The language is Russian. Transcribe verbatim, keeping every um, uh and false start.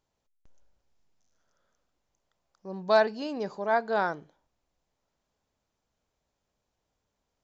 lamborghini хураган